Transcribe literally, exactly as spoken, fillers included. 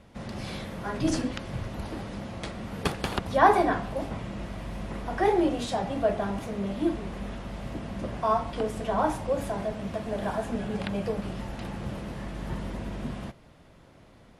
Aunty जी, याद है ना आपको, अगर मेरी शादी वरदान से नहीं हुई तो आपके उस राज को सादा दिन तक मैं राज नहीं रहने दूंगी।